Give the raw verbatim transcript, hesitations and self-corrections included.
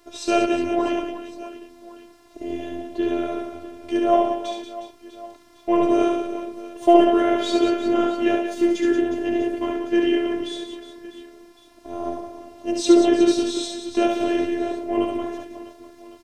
setting wings and uh, get out one of the photographs that I've not yet featured in any of my videos. Uh, and certainly this is definitely uh, one of my